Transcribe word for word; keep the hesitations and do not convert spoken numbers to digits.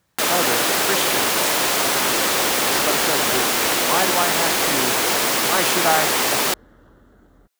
other Christians. But it doesn't do it. Why do I have to? Why should I?